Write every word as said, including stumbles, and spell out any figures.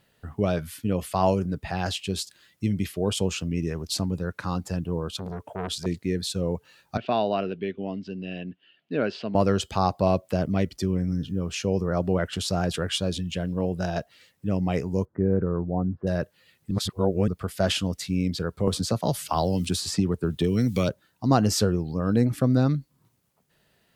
who I've, you know, followed in the past, just even before social media, with some of their content or some of their courses they give. So I follow a lot of the big ones. And then, you know, as some others pop up that might be doing, you know, shoulder elbow exercise or exercise in general that, you know, might look good, or ones that, you know, one of the professional teams that are posting stuff, I'll follow them just to see what they're doing, but I'm not necessarily learning from them.